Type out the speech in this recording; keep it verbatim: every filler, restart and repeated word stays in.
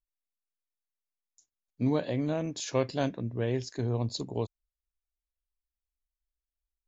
Nur England, Schottland und Wales gehören zu Großbritannien.